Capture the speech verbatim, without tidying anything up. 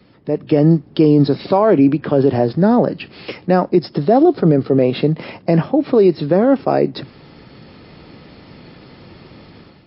that gain, gains authority because it has knowledge. Now, it's developed from information, and hopefully it's verified to